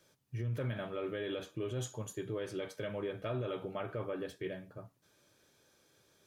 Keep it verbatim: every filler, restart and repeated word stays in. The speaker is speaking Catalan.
Juntament amb l'Albera i les Cluses constitueix l'extrem oriental de la comarca vallespirenca.